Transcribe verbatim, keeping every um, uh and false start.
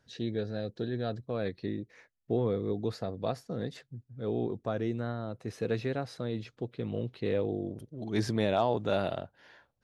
Antigas, né? Eu tô ligado qual é, que, pô, eu, eu gostava bastante. Eu, eu parei na terceira geração aí de Pokémon, que é o, o Esmeralda.